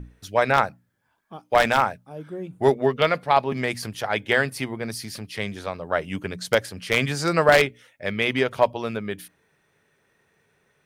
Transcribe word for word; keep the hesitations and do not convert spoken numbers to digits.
Why not? Why not? I agree. We're we're gonna probably make some. Ch- I guarantee we're gonna see some changes on the right. You can expect some changes in the right and maybe a couple in the midfield.